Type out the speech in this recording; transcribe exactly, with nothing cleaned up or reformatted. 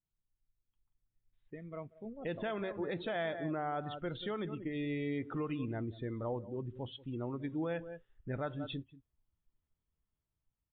Sembra un fungo. E c'è, un, e c'è una dispersione di clorina, mi sembra, o, o di fosfina, uno dei due nel raggio di centimetro.